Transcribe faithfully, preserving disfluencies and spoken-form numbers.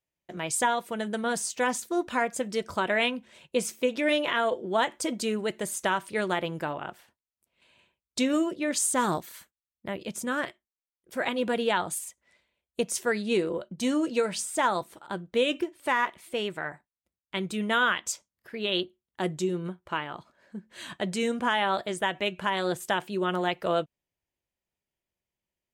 myself, one of the most stressful parts of decluttering is figuring out what to do with the stuff you're letting go of. Do yourself. Now, it's not for anybody else. It's for you. Do yourself a big fat favor and do not create a doom pile. A doom pile is that big pile of stuff you want to let go of.